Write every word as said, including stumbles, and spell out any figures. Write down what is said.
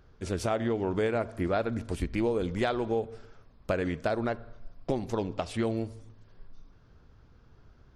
necesario volver a activar el dispositivo del diálogo para evitar una confrontación